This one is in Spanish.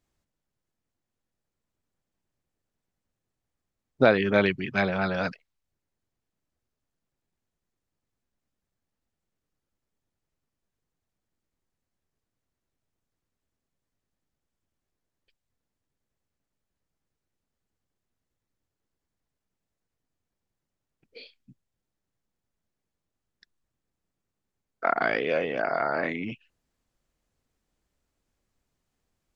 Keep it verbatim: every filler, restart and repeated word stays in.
Dale, dale, pi, dale, dale, dale. Ay, ay, ay.